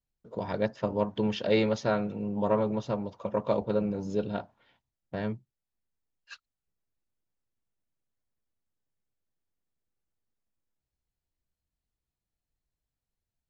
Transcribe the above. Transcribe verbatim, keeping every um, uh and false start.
وحاجات، فبرضه مش أي مثلا برامج مثلا متكركة أو كده ننزلها. فاهم؟